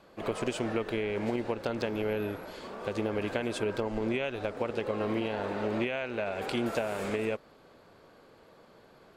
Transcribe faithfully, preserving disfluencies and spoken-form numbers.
Mercosur es un bloque muy importante a nivel latinoamericano y sobre todo mundial, es la cuarta economía mundial, la quinta en medida